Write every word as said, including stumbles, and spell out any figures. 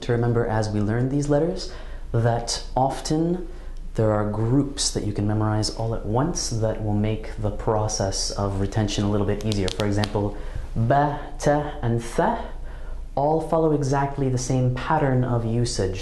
to remember as we learn these letters that often there are groups that you can memorize all at once that will make the process of retention a little bit easier. For example, ba, ta, and tha all follow exactly the same pattern of usage.